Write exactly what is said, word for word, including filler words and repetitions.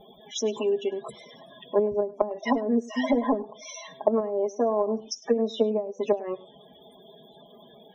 actually huge and weighs like five tons. um, so I'm just going to show you guys the drawing.